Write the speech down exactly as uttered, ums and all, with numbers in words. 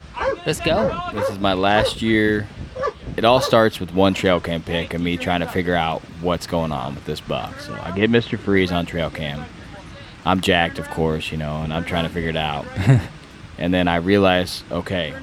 Let's go. This is my last year. It all starts with one trail cam pick and me trying to figure out what's going on with this buck. So I get Mister Freeze on trail cam. I'm jacked, of course, you know, and I'm trying to figure it out. And then I realize, okay,